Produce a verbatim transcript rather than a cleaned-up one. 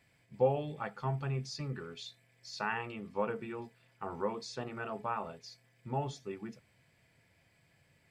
Ball accompanied singers, sang in vaudeville and wrote sentimental ballads, mostly with